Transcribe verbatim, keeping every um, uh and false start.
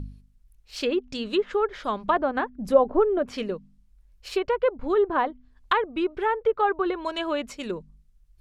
সেই টিভি শোর সম্পাদনা জঘন্য ছিল। সেটাকে ভুলভাল আর বিভ্রান্তিকর বলে মনে হয়েছিল।